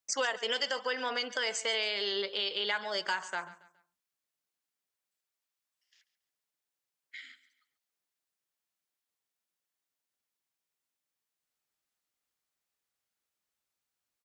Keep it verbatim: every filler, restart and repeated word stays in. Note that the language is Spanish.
Suerte, no te tocó el momento de ser el, el, el amo de casa.